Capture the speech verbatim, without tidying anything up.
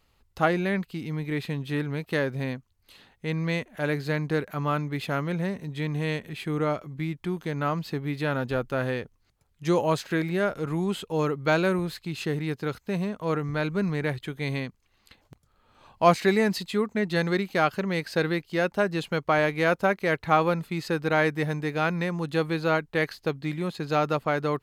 Thai land کی immigration jail میں قید ہیں۔ ان میں الیگزینڈر امان بھی شامل ہیں، جنہیں شورا بی ٹو کے نام سے بھی جانا جاتا ہے، جو آسٹریلیا، روس اور بیلاروس کی شہریت رکھتے ہیں اور میلبرن میں رہ چکے ہیں۔ آسٹریلیا انسٹیٹیوٹ نے جنوری کے آخر میں ایک سروے کیا تھا جس میں پایا گیا تھا کہ اٹھاون فیصد رائے دہندگان نے مجوزہ ٹیکس تبدیلیوں سے زیادہ فائدہ